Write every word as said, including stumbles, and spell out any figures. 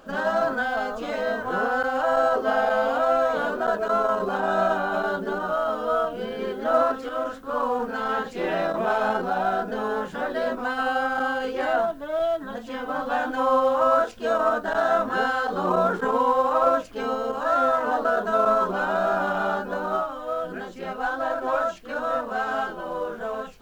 Ночевала ночью, да малужочью, ладу, ладу. Ночевала ночью, ладу.